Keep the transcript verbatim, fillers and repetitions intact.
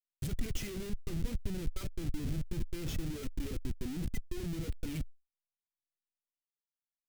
В заключение, позвольте мне также изложить решение предприятия комиссии по миротворительству.